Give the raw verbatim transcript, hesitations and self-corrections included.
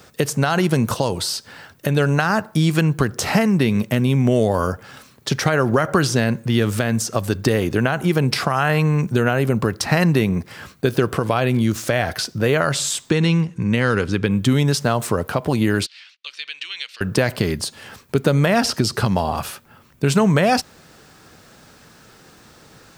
It's not even close. And they're not even pretending anymore to try to represent the events of the day. They're not even trying, they're not even pretending that they're providing you facts. They are spinning narratives. They've been doing this now for a couple years. Look, they've been doing it for decades, but the mask has come off. There's no mask.